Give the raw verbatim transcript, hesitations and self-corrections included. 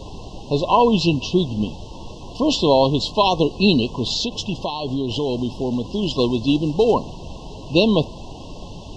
has always intrigued me. First of all, his father Enoch was sixty-five years old before Methuselah was even born. Then